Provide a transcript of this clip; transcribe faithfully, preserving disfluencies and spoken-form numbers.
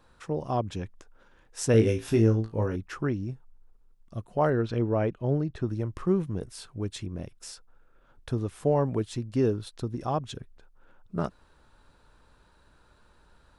natural object, say a field or a tree, acquires a right only to the improvements which he makes, to the form which he gives to the object, not